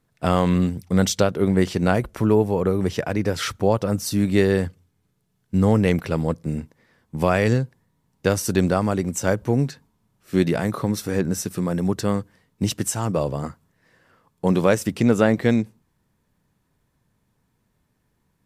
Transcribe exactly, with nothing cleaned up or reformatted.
Ähm, und anstatt irgendwelche Nike-Pullover oder irgendwelche Adidas-Sportanzüge, No-Name-Klamotten, weil das zu dem damaligen Zeitpunkt für die Einkommensverhältnisse für meine Mutter nicht bezahlbar war. Und du weißt, wie Kinder sein können.